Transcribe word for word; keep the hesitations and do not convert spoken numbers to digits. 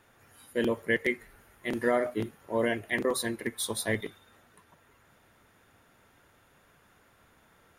phallocratic andrarchy or an androcentric society.